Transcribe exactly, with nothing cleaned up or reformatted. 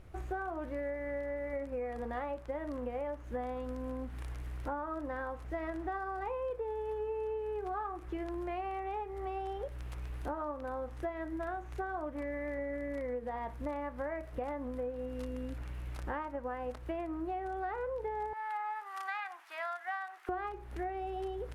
Soldier, hear the nightingale sing. Oh, now send the lady, won't you marry me? Oh, no, send the soldier, that never can be. I've a wife in New London, and children quite three.